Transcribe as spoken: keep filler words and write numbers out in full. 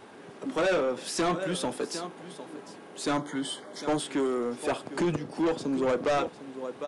Après, euh, c'est un plus en fait. C'est un plus en fait. C'est un plus. Je pense que faire que du court, ça nous aurait pas...